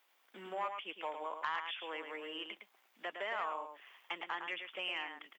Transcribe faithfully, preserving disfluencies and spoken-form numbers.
more people will actually read the bill and understand